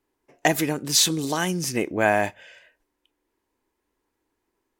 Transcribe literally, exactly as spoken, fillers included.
every now there's some lines in it where